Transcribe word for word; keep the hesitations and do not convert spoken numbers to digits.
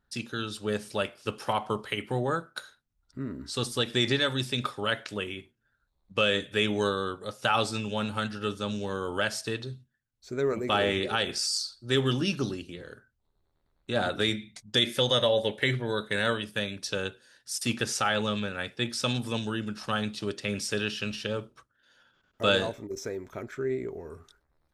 seekers with like the proper paperwork. Hmm. So it's like they did everything correctly, but they were a thousand one hundred of them were arrested So they were by legally here. ICE. They were legally here. Yeah, Hmm. they they filled out all the paperwork and everything to seek asylum, and I think some of them were even trying to attain citizenship. Are they all But from the same country or?